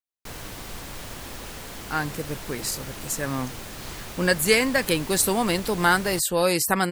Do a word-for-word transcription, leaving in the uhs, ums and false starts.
Anche per questo, perché siamo un'azienda che in questo momento manda i suoi, sta mandando